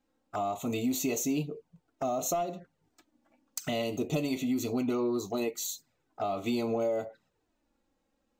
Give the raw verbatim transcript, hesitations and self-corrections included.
uh, from the U C S C uh, side. And depending if you're using Windows, Linux, uh, VMware,